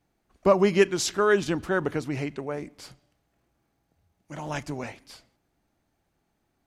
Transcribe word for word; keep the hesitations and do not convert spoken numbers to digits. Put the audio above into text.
But we get discouraged in prayer because we hate to wait. We don't like to wait.